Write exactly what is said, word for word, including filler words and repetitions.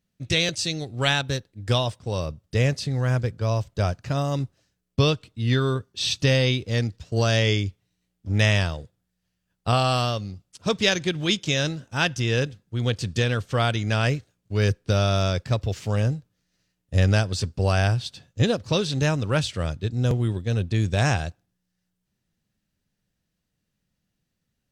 Dancing Rabbit Golf Club, dancing rabbit golf dot com. Book your stay and play now. Um, hope you had a good weekend. I did. We went to dinner Friday night with uh, a couple friend, and that was a blast. Ended up closing down the restaurant. Didn't know we were going to do that.